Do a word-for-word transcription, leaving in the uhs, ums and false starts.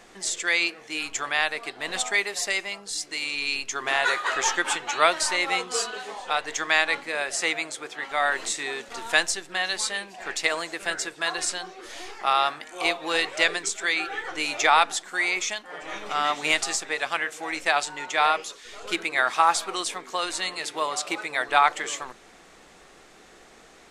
Demonstrate the dramatic administrative savings, the dramatic prescription drug savings, uh, the dramatic uh, savings with regard to defensive medicine, curtailing defensive medicine. Um, it would demonstrate the jobs creation. Uh, we anticipate one hundred forty thousand new jobs, keeping our hospitals from closing as well as keeping our doctors from